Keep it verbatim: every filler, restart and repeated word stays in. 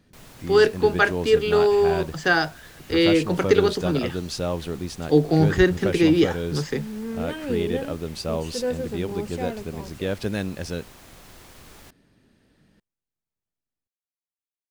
poder compartirlo, o sea, eh, compartirlo con su familia o con gente que vivía, no sé. Uh, created of themselves and to be able to give that to them as a gift, and then as a